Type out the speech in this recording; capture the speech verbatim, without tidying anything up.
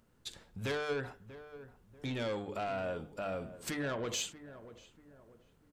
they're, you know, uh, uh, figuring out which